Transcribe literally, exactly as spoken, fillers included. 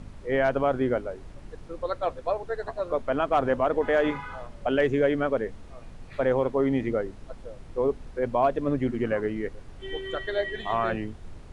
ਇਹ ਐਤਵਾਰ ਦੀ ਗੱਲ ਆ ਜੀ। ਪਹਿਲਾਂ ਘਰ ਦੇ ਬਾਹਰ ਕੁੱਟਿਆ ਕਿੱਥੇ? ਪਹਿਲਾਂ ਘਰ ਦੇ ਬਾਹਰ ਕੁੱਟਿਆ ਜੀ, ਇਕੱਲਾ ਹੀ ਸੀਗਾ ਜੀ ਮੈਂ ਘਰੇ, ਘਰੇ ਹੋਰ ਕੋਈ ਨਹੀਂ ਸੀਗਾ ਜੀ। ਅੱਛਾ, ਤੇ ਬਾਅਦ ਚ ਮੈਨੂੰ ਜੀਟੂ ਚ ਲੈ ਗਈ ਇਹ ਚੱਕ ਕੇ ਲੈ ਗਈ? ਹਾਂ ਜੀ।